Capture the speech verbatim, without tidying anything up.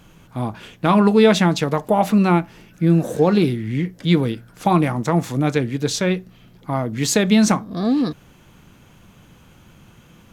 啊。然后如果要想叫它刮风呢，用活鲢鱼一尾，放两张符呢在鱼的鳃啊鱼鳃边上，嗯。